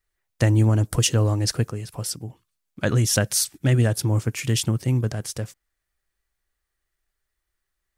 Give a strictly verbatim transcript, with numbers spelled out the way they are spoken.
then you want to push it along as quickly as possible. At least that's, maybe that's more of a traditional thing, but that's definitely